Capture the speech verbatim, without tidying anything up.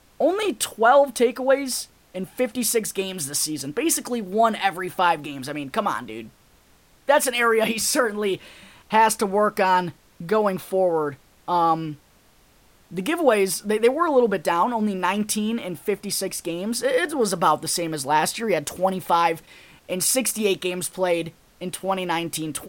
only twelve takeaways in fifty-six games this season. Basically one every five games. I mean, come on, dude. That's an area he certainly has to work on going forward. Um, the giveaways, they, they were a little bit down, only nineteen in fifty-six games. It, it was about the same as last year. He had twenty-five in sixty-eight games played in twenty nineteen